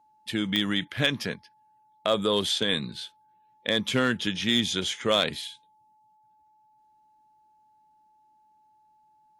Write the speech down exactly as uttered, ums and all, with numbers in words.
to be repentant of those sins and turn to Jesus Christ.